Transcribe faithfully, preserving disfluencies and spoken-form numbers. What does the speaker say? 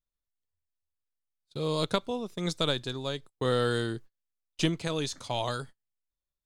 So a couple of the things that I did like were Jim Kelly's car.